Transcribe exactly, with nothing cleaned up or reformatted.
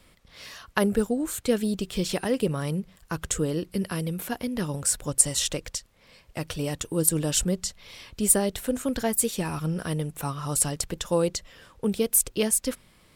Ein Beruf, der wie die Kirche allgemein aktuell in einem Veränderungsprozess steckt, erklärt Ursula Schmidt, die seit fünfunddreißig Jahren einen Pfarrhaushalt betreut und jetzt erste